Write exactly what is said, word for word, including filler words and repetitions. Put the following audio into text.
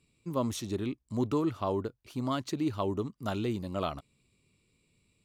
വംശജരിൽ മുധോൽ ഹൗഡ്, ഹിമാചലി ഹൗഡും നല്ല ഇനങ്ങളാണ്.